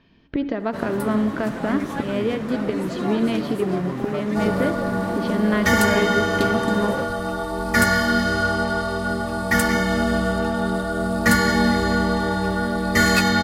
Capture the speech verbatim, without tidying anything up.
Peter Bakaluba Mukasa eyali ajjidde mu kibiina ekiri mu bukulembeze ekya National Resistance Movement.